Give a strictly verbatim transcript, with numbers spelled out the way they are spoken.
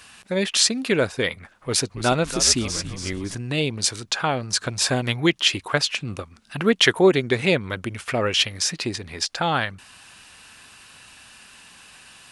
The most singular thing was that none of the seamen knew the names of the towns concerning which he questioned them, and which, according to him, had been flourishing cities in his time.